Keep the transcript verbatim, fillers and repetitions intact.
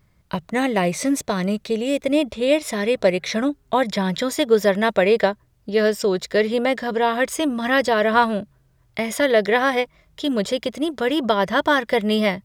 अपना लाइसेंस पाने के लिए इतने ढेर सारे परीक्षणों और जाँचों से गुजरना पड़ेगा, यह सोचकर ही मैं घबराहट से मरा जा रहा हूँ। ऐसा लग रहा है कि मुझे कितनी बड़ी बाधा पार करनी है।